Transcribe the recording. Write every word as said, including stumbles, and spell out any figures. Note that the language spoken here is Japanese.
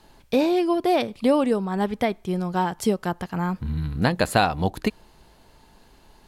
英語で料理を学びたいっていうのが強かったかな。うん、なんかさ目的